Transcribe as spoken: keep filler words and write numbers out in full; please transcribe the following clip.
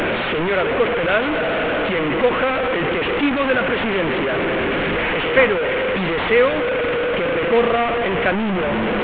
Señora de Cospedal, quien coja el testigo de la presidencia. Espero y deseo que recorra el camino